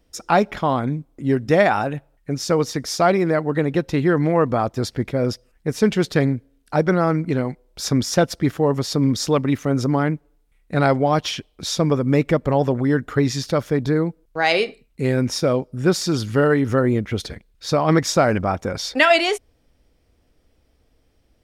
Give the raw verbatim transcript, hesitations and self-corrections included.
icon, your dad. And so it's exciting that we're going to get to hear more about this, because it's interesting. I've been on, you know, some sets before with some celebrity friends of mine, and I watch some of the makeup and all the weird, crazy stuff they do. Right. And so this is very, very interesting. So I'm excited about this. No, it is.